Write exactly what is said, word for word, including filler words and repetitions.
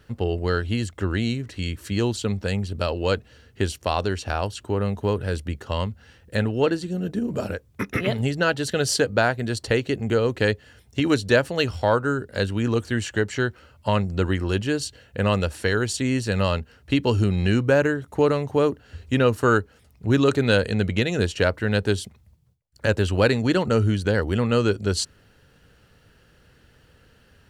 where he's grieved. He feels some things about what his father's house, quote unquote, has become. And what is he going to do about it? Yep. He's not just going to sit back and just take it and go, okay. He was definitely harder, as we look through Scripture, on the religious and on the Pharisees and on people who knew better, quote unquote. You know, for we look in the in the beginning of this chapter and at this at this wedding, we don't know who's there. We don't know that this.